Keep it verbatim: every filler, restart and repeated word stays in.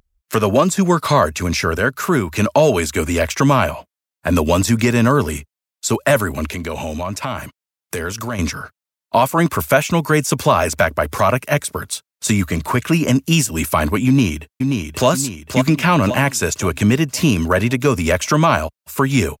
For the ones who work hard to ensure their crew can always go the extra mile, and the ones who get in early so everyone can go home on time, there's Grainger, offering professional-grade supplies backed by product experts so you can quickly and easily find what you need. You need. Plus, you, need. you can count on access to a committed team ready to go the extra mile for you.